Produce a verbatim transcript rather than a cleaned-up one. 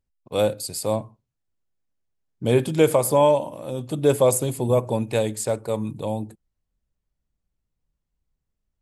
Ouais, c'est ça. Mais de toutes les façons, euh, de toutes les façons, il faudra compter avec ça comme donc.